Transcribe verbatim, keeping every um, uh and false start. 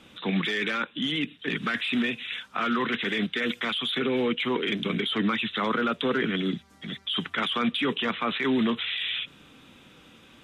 Escombrera y eh, máxime a lo referente al caso cero ocho, en donde soy magistrado relator en el, en el subcaso Antioquia, fase uno,